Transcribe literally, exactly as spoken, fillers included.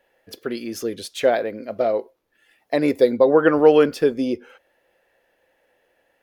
It's pretty easily just chatting about anything, but we're going to roll into the